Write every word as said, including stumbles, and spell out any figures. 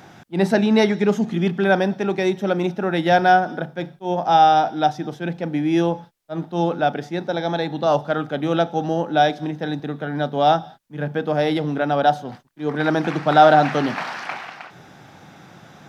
Y en esa línea yo quiero suscribir plenamente lo que ha dicho la ministra Orellana respecto a las situaciones que han vivido tanto la presidenta de la Cámara de Diputados, Carol Cariola, como la ex ministra del Interior, Carolina Toá. Mis respetos a ellas, un gran abrazo. Suscribo plenamente tus palabras, Antonio.